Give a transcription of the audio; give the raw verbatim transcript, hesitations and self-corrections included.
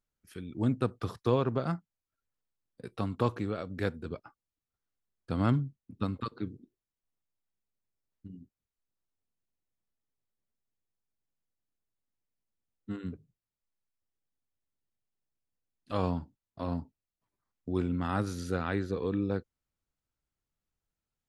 في ال... وانت بتختار بقى تنتقي بقى بجد بقى. تمام، تنتقي ب... مم. مم. اه اه. والمعزة عايز اقول لك،